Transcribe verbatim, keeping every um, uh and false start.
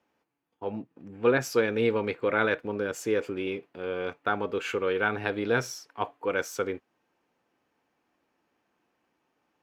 ha lesz olyan év, amikor rá lehet mondani a Seattle-i uh, támadósor, hogy run heavy lesz, akkor ez szerint